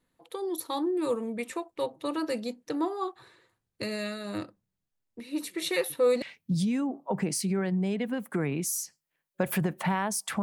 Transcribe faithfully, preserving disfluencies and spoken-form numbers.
Yaptığını sanmıyorum. Birçok doktora da gittim ama eee, hiçbir şey söyle You okay, so you're a native of Greece, but for the past